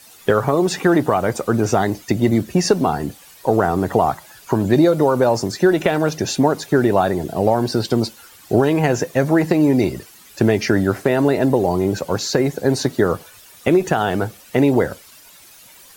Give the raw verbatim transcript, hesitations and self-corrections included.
Their home security products are designed to give you peace of mind around the clock. From video doorbells and security cameras to smart security lighting and alarm systems, Ring has everything you need to make sure your family and belongings are safe and secure anytime, anywhere.